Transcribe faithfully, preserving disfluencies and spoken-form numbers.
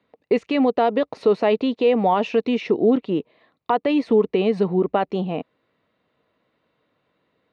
اس کے مطابق سوسائٹی کے معاشرتی شعور کی قطعی صورتیں ظہور پاتی ہیں۔